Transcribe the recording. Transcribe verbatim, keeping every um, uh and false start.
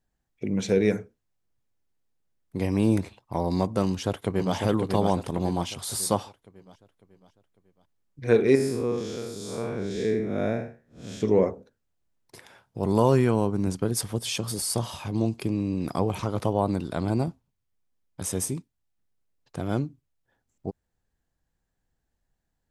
في المشاريع. جميل. هو مبدأ المشاركة بيبقى حلو طبعا طالما مع الشخص الصح. هل ايه إيه مشروعك؟ والله هو بالنسبة لي صفات الشخص الصح ممكن أول حاجة طبعا الأمانة، أساسي. تمام.